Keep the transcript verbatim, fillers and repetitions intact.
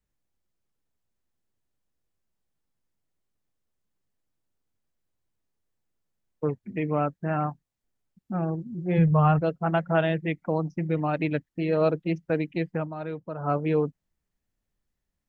तो सही बात है। आप अ, ये बाहर का खाना खाने से कौन सी बीमारी लगती है और किस तरीके से हमारे ऊपर हावी होती